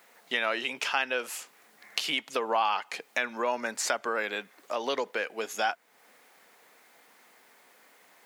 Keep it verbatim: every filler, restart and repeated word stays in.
you know, you can kind of keep The Rock and Roman separated a little bit with that.